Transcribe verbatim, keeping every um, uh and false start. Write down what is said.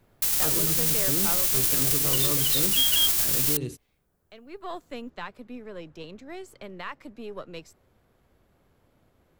That looks like they're probably going to. And we both think that could be really dangerous, and that could be what makes